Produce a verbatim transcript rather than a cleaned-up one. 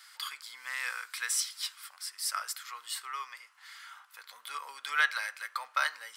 entre guillemets euh, classique. Enfin, ça reste toujours du solo, mais en fait, au-delà de la, de la campagne, là,